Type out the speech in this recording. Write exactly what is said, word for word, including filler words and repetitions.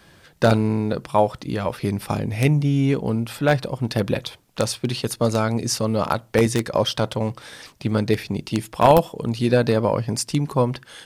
Dann braucht ihr auf jeden Fall ein Handy und vielleicht auch ein Tablet. Das würde ich jetzt mal sagen, ist so eine Art Basic-Ausstattung, die man definitiv braucht. Und jeder, der bei euch ins Team kommt,